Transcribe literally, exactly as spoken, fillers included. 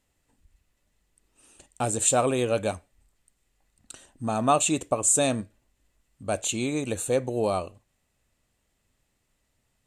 אז אפשר להירגע. מאמר שהתפרסם בתשיעי לפברואר